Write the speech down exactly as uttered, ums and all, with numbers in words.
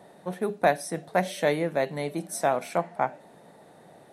Fel rhywbeth sy'n plesio i yfed neu fwyta o'r siopa.